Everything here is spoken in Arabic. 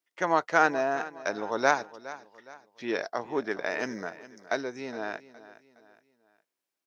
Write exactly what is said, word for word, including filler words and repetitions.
كما كان الغلاة في عهود الأئمة الذين